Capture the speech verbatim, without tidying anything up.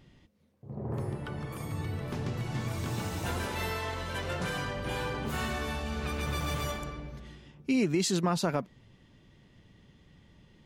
Οι ειδήσεις μας αγαπητοί.